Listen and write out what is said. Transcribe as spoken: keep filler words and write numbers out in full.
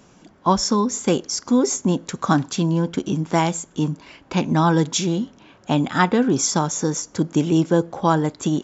also said schools need to continue to invest in technology and other resources to deliver quality